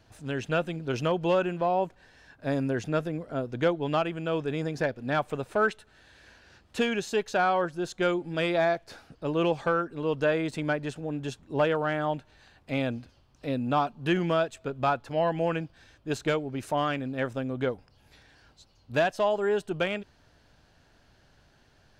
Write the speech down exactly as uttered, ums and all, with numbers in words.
There's nothing, there's no blood involved, and there's nothing, uh, the goat will not even know that anything's happened. Now for the first two to six hours, this goat may act a little hurt, a little dazed. He might just want to just lay around and, and not do much, but by tomorrow morning, this goat will be fine and everything will go. That's all there is to bandage.